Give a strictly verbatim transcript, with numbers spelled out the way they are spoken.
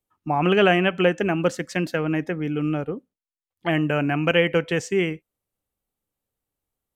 మామూలుగా లైనప్‌లో అయితే number six and seven అయితే వీళ్ళున్నారు. అండ్ నంబర్ ఎయిట్ వచ్చేసి